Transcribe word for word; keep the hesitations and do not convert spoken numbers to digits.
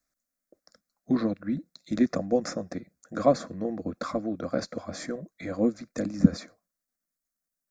Aujourd'hui, il est en bonne santé, grâce aux nombreux travaux de restauration et revitalisation.